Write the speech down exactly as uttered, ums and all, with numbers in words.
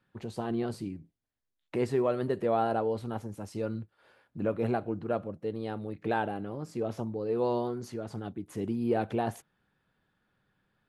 muchos años y que eso igualmente te va a dar a vos una sensación de lo que es la cultura porteña muy clara, ¿no? Si vas a un bodegón, si vas a una pizzería clásica.